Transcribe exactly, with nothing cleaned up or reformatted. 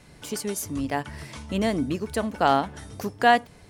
취소했습니다. 이는 미국 정부가 국가